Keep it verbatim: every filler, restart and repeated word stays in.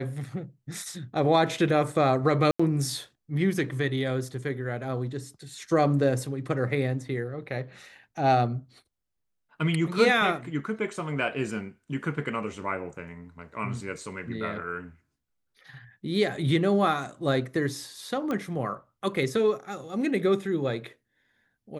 I've, I've watched enough uh, Ramones music videos to figure out, oh, we just strum this and we put our hands here. Okay. Um, I mean, you could yeah. pick, you could pick something that isn't. You could pick another survival thing. Like, honestly, that still may be yeah. better. Yeah, you know what? Like, there's so much more. Okay, so I, I'm gonna go through like what